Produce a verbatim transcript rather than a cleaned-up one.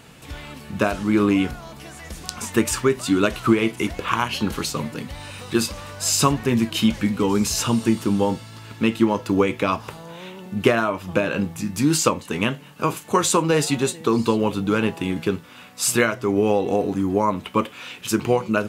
that really sticks with you, like create a passion for something, just something to keep you going, something to want, make you want to wake up, get out of bed and do something. And of course some days you just don't, don't want to do anything, you can stare at the wall all you want, but it's important that